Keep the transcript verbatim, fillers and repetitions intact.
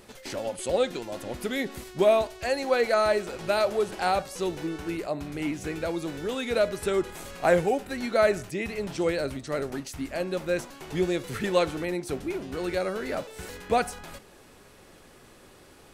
Shut up, Sonic. Do not talk to me. Well, anyway, guys, that was absolutely amazing. That was a really good episode. I hope that you guys did enjoy it as we try to reach the end of this. We only have three lives remaining, so we really got to hurry up. But